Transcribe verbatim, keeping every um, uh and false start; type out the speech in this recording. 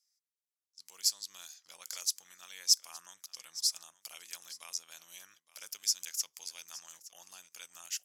S Borisom sme veľakrát spomínali aj spánok, ktorému sa na pravidelnej báze venujem, preto by som ťa chcel pozvať na moju online prednášku